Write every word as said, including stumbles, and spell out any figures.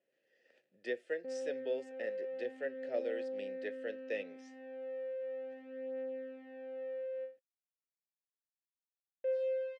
Different symbols and different colors mean different things.